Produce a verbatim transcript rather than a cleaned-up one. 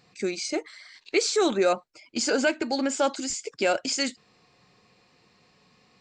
köy işi. Ve şey oluyor. İşte özellikle Bolu mesela turistik ya. İşte